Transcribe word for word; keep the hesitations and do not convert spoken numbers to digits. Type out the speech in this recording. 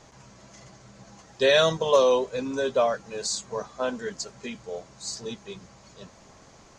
Down below in the darkness were hundreds of people sleeping in